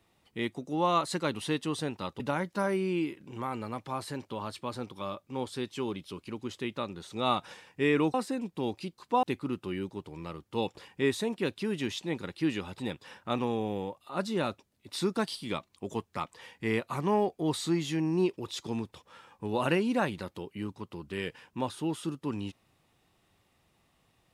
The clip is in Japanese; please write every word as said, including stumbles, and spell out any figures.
えー、ここは世界の成長センターとだいたい、まあ、ななパーセント、はちパーセント かの成長率を記録していたんですが、えー、ろくパーセントを切ってくるということになると、えー、せんきゅうひゃくきゅうじゅうななねんからきゅうじゅうはちねん、あのー、アジア通貨危機が起こった、えー、あの水準に落ち込むと、あれ以来だということで、まあ、そうするとに